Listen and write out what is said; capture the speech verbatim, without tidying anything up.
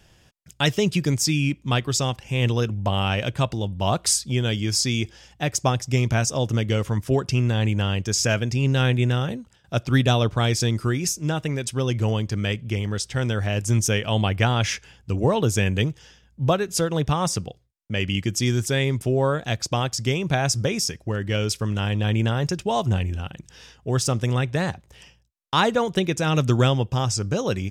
I think you can see Microsoft handle it by a couple of bucks. You know, you see Xbox Game Pass Ultimate go from fourteen ninety-nine to seventeen ninety-nine, a three dollar price increase, nothing that's really going to make gamers turn their heads and say, oh my gosh, the world is ending, but it's certainly possible. Maybe you could see the same for Xbox Game Pass Basic, where it goes from nine ninety-nine to twelve ninety-nine, or something like that. I don't think it's out of the realm of possibility,